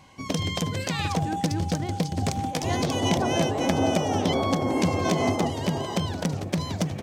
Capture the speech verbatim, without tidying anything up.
주 교육부는 대면